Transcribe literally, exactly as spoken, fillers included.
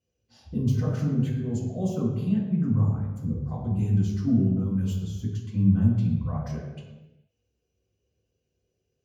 Instructional materials also can't be derived from the propagandist tool known as the sixteen nineteen Project.